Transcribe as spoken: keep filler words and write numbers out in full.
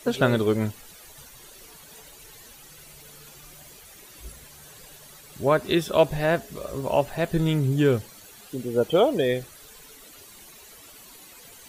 Nicht lange drücken. What is up hap of happening here? Synthesizer? Nee.